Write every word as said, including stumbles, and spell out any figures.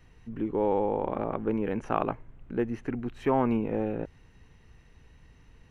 pubblico a venire in sala. Le distribuzioni e